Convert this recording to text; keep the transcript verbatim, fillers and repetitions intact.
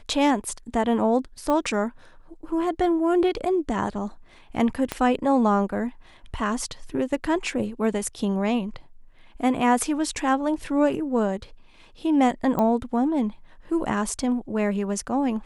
chanced that an old soldier who had been wounded in battle and could fight no longer passed through the country where this king reigned. And as he was traveling through a wood, he met an old woman who asked him where he was going.